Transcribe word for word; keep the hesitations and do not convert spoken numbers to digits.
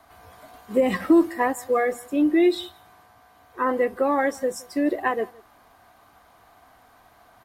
The hookahs were extinguished and the guards stood at attention.